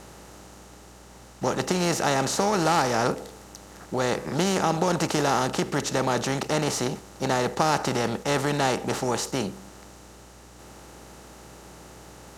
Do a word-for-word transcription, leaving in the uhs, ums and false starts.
But the thing is, I am so loyal, where me and Bounty Killer and Kiprich them I drink Hennessy and I party them every night before Sting.